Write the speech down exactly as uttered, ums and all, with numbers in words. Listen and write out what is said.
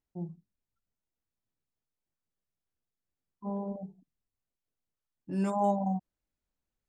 Oh, oh, no.